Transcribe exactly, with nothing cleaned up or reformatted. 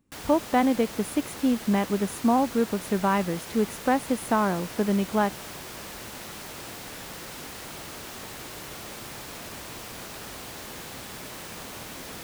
Pope Benedict the sixteenth met with a small group of survivors to express his sorrow for the neglect